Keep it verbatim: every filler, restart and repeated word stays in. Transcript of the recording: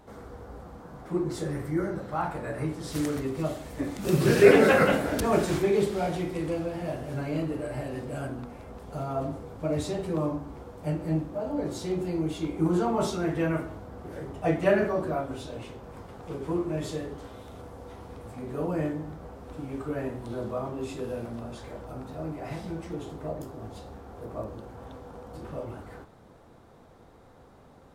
Putin said, if you're in the pocket, I'd hate to see where you go. It's the biggest, no, it's the biggest project they've ever had, and I ended, I had it done. Um, but I said to him, and, and by the way, the same thing with she, it was almost an identical, identical conversation. With Putin, I said, if you go in to Ukraine, we're going to bomb the shit out of Moscow. I'm telling you, I have no choice. The public wants it. The public. The public.